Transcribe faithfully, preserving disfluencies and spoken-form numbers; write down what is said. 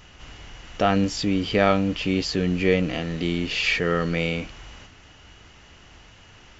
Tan Swie Hian Chee Soon Juan and Lee Shermay